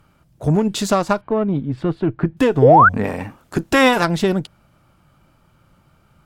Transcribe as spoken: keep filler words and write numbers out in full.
고문치사 사건이 있었을 그때도 네. 그때 당시에는